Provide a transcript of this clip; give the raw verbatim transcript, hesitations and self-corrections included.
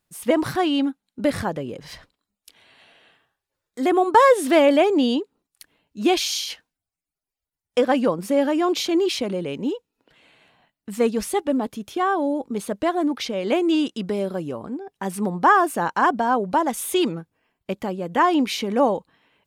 סבם חיים בחדייב. למומבז ואלני יש הריון, זה הריון שני של אלני, ויוסף בן מתתיהו מספר לנו כשאלני היא בהיריון, אז מומבז, האבא, הוא בא לשים את הידיים שלו